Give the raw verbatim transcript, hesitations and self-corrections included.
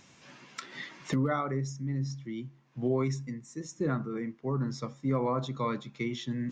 Throughout his ministry, Boyce insisted on the importance of theological education